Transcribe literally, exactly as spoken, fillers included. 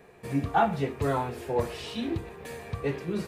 The object pronoun for she, it was